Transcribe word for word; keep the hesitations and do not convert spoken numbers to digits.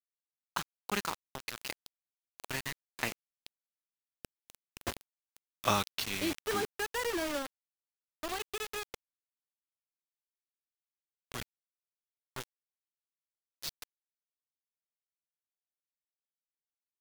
あ、これか。オッケーオッケー。これね。はい。オッケー。いつも引っかかるのよ。思いっきり。